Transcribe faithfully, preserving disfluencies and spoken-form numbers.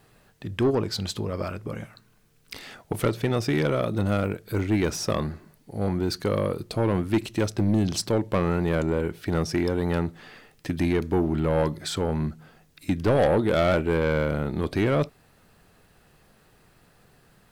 Det är då liksom det stora värdet börjar. Och för att finansiera den här resan, om vi ska ta de viktigaste milstolparna när det gäller finansieringen till det bolag som idag är noterat.